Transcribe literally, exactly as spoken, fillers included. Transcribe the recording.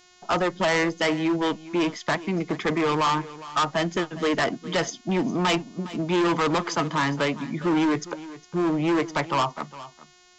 other players that you will be expecting to contribute a lot offensively that just you might be overlooked sometimes, like who you expect who you expect a lot from.